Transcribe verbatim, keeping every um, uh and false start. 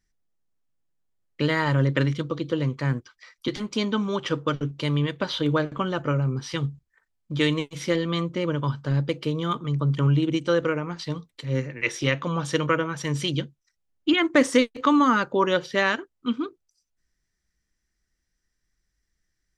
Claro, le perdiste un poquito el encanto. Yo te entiendo mucho porque a mí me pasó igual con la programación. Yo inicialmente, bueno, cuando estaba pequeño, me encontré un librito de programación que decía cómo hacer un programa sencillo y empecé como a curiosear. Ujú.